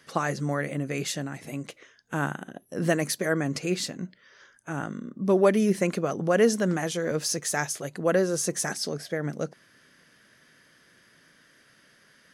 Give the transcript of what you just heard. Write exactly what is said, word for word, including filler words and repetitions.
applies more to innovation, I think, uh, than experimentation. Um, but what do you think about, what is the measure of success? Like, what does a successful experiment look like?